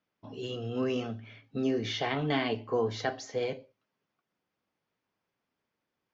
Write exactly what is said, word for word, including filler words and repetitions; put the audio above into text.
Y nguyên như sáng nay cô sắp xếp